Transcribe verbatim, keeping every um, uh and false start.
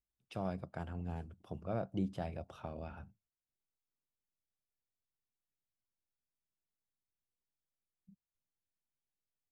จอยกับการทำงานผมก็แบบดีใจกับเขาอะครับ